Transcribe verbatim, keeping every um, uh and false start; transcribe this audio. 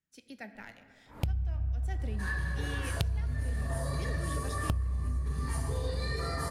і так далі. Тобто, оце тренінг. І шлях тренінг, він дуже важкий.